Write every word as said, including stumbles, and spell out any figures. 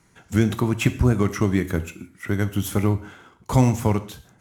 wyjątkowo ciepłego człowieka, człowieka, który stwarzał komfort